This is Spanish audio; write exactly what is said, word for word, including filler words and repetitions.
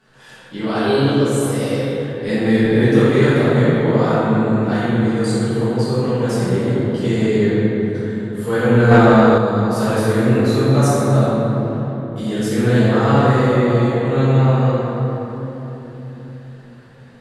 Igual, no sé, en, e- en estos días también po, han, hay un video súper famoso de unos brasileños que fueron a, o sea, recibieron, su estaba secuestrado y recibieron una llamada de una